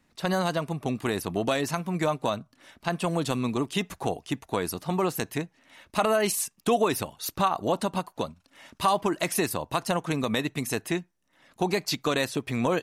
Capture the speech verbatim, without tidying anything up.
천연 화장품 봉프레에서 모바일 상품 교환권, 판촉물 전문 그룹 기프코, 기프코에서 텀블러 세트, 파라다이스 도고에서 스파 워터파크권, 파워풀 X에서 박찬호 크림과 메디핑 세트, 고객 직거래 쇼핑몰